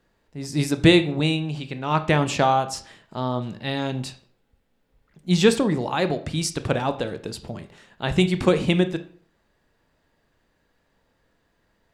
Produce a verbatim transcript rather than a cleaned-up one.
He's he's a big wing. He can knock down shots, um, and he's just a reliable piece to put out there at this point. I think you put him at the